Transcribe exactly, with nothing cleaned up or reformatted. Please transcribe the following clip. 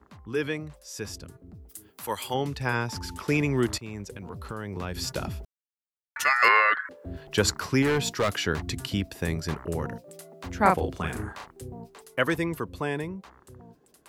living system for home tasks, cleaning routines, and recurring life stuff. Just clear structure to keep things in order. Travel planner. Everything for planning,